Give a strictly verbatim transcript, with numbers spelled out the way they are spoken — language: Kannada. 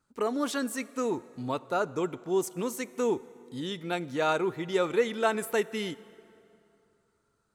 ಪ್ರಮೋಷನ್ ಸಿಕ್ತು ಮತ್ತ ದೊಡ್ಡ್ ಪೋಸ್ಟ್ನೂ ಸಿಕ್ತು, ಈಗ್ ನಂಗ್ ಯಾರೂ ಹಿಡಿಯವ್ರೇ ಇಲ್ಲ ಅನಸ್ತೈತಿ.